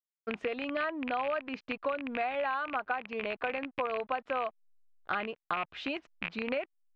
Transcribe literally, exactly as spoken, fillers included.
कावन्सिलिंगांत नवो दिश्टिकोण मेळ्ळा म्हाका जिणे कडेन पळोवपाचो आनी आपशींच जिणेंत